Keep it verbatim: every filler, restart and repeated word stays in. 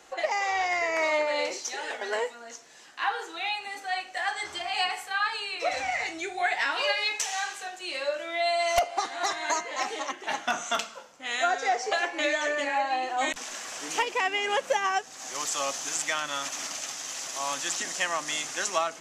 Hey. I was wearing this like the other day. I saw you. Yeah, and you wore it out. You know, you put on some deodorant. Watch out, she's deodorant. Hi, Kevin. What's up? Yo, what's up? This is Ghana. Uh, just keep the camera on me. There's a lot of